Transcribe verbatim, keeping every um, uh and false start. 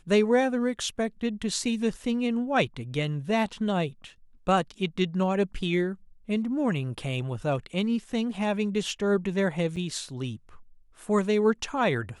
They rather expected to see the thing in white again that night, but it did not appear, and morning came without anything having disturbed their heavy sleep, for they were tired